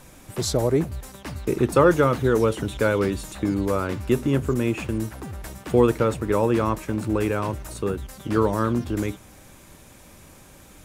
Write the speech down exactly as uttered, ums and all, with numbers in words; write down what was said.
facility. It's our job here at Western Skyways to uh, get the information for the customer, get all the options laid out so that you're armed to make